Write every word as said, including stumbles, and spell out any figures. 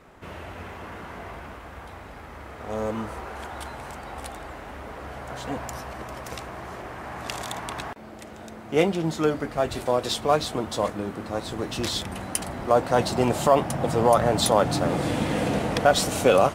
Um, that's it. The engine's lubricated by a displacement type lubricator, which is located in the front of the right hand side tank. That's the filler.